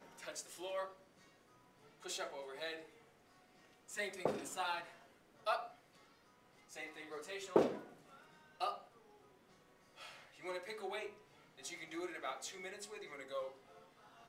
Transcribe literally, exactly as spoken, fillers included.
touch the floor, push up overhead. Same thing to the side, up. Same thing rotational, up. You want to pick a weight that you can do it in about two minutes with. You want to go